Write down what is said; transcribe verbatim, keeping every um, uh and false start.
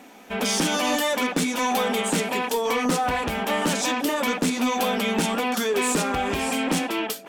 I shouldn't ever be the one you're taking for a ride, and I should never be the one you wanna criticize.